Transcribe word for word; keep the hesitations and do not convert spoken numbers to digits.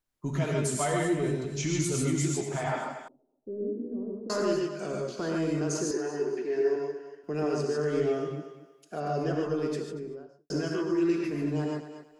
who kind of inspired you to choose the musical path? I started uh, playing, messing around with the piano when I was very young. Uh, never really took any lessons. Never really connected